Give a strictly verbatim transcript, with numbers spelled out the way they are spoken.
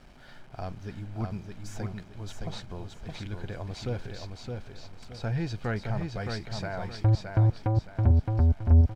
um, that you wouldn't um, that you think wouldn't was think possible was if you look at it on the surface. On the surface. So here's a very so kind of basic sound. sound.